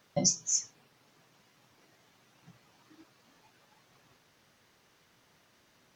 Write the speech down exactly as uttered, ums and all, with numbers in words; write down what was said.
lists